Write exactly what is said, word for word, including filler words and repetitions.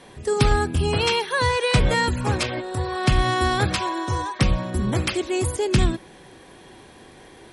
तू आंखें हर दफा नखरे से ना